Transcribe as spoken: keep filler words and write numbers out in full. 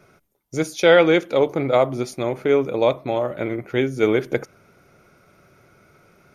This chairlift opened up the snowfield a lot more and increased the lift accessibility.